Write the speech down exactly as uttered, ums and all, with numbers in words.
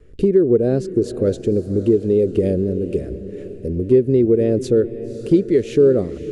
Peter would ask this question of McGivney again and again, and McGivney would answer, "Keep your shirt on."